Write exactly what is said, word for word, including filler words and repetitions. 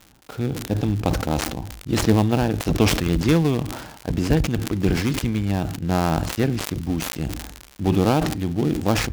к этому подкасту. Если вам нравится то, что я делаю, обязательно поддержите меня на сервисе Boosty. Буду рад любой вашей